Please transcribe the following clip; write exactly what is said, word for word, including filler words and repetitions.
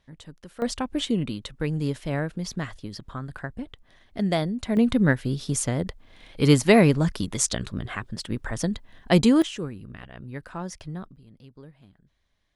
took the first opportunity to bring the affair of Miss Matthews upon the carpet, and then, turning to Murphy, he said, "It is very lucky this gentleman happens to be present. I do assure you, madam, your cause cannot be in abler hands."